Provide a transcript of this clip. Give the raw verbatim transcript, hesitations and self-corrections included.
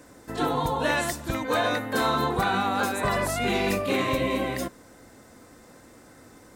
Don't bless the world, the world is speaking.